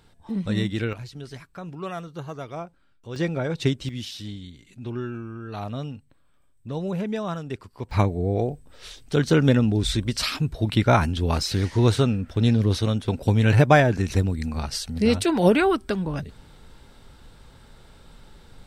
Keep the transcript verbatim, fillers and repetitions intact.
어, 얘기를 하시면서 약간 물러나는 듯 하다가 어젠가요? 제이티비씨 논란은 너무 해명하는데 급급하고 쩔쩔매는 모습이 참 보기가 안 좋았어요. 그것은 본인으로서는 좀 고민을 해봐야 될 대목인 것 같습니다. 네, 좀 어려웠던 것 같아요.